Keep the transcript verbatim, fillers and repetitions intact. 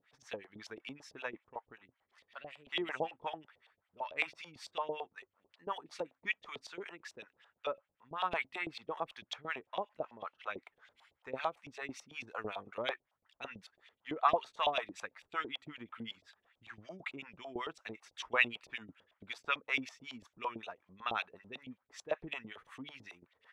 so because they insulate properly. But I hate Here in Hong Kong, no, A C installed. No, it's like good to a certain extent, but my days, you don't have to turn it up that much. Like, they have these A Cs around, right? And you're outside, it's like thirty-two degrees. You walk indoors and it's twenty-two because some A C is blowing like mad, and then you step in and you're freezing.